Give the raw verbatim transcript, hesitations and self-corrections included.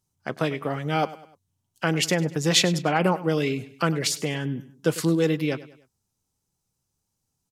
I played it growing up. I understand the positions, but I don't really understand the fluidity of